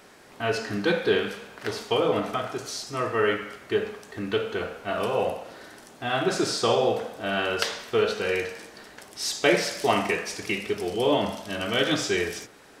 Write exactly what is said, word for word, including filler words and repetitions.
as conductive as foil. In fact, it's not a very good conductor at all. And this is sold as first aid space blankets to keep people warm in emergencies.